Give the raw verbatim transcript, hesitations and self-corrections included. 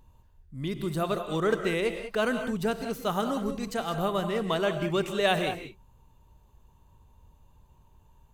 मी तुझ्यावर ओरडतेय कारण तुझ्यातील सहानुभूतीच्या अभावाने मला डिवचले आहे.